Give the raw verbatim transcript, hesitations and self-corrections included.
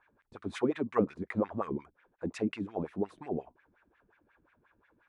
to persuade her brother to come home and take his wife once more.